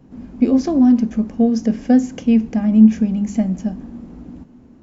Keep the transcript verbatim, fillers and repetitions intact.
We also want to propose the first cave dining training centre.